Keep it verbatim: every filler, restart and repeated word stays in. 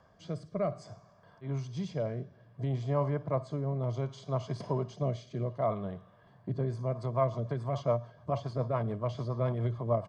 przez pracę. Już dzisiaj więźniowie pracują na rzecz naszej społeczności lokalnej i to jest bardzo ważne. To jest wasza, wasze zadanie, wasze zadanie wychowawcze.